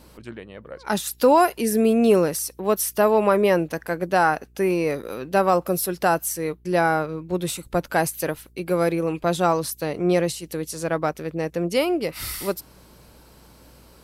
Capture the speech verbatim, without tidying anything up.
определение брать. А что изменилось вот с того момента, когда ты давал консультации для будущих подкастеров и говорил им, пожалуйста, не рассчитывайте зарабатывать на этом деньги? Вот